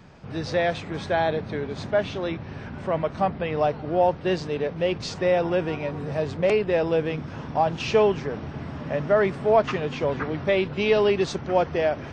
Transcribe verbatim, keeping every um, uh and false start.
Disastrous attitude, especially from a company like Walt Disney that makes their living and has made their living on children, and very fortunate children. We pay dearly to support their